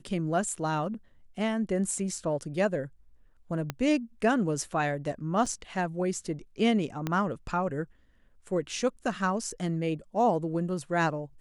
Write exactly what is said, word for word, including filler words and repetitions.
became less loud and then ceased altogether. When a big gun was fired that must have wasted any amount of powder, for it shook the house and made all the windows rattle.